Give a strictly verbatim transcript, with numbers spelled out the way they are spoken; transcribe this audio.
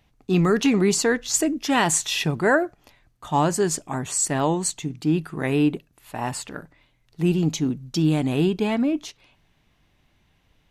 Emerging research suggests sugar causes our cells to degrade faster, leading to D N A damage